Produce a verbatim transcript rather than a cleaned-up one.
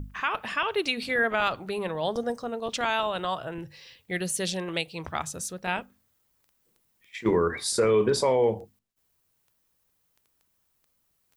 How how did you hear about being enrolled in the clinical trial and all and your decision making process with that? Sure. So this all